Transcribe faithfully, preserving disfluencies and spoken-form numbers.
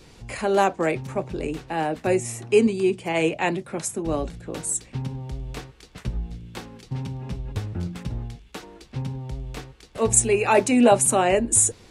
collaborate properly, uh, both in the U K and across the world, of course. Obviously, I do love science.